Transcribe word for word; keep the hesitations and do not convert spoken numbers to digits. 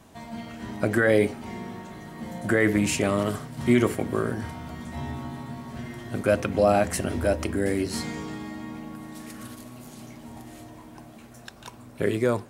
A gray, gray Viciana, beautiful bird. I've got the blacks and I've got the grays. There you go.